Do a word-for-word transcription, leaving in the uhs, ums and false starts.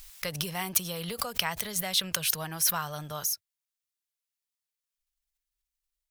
kad gyventi jai liko keturiasdešimt aštuonios valandos.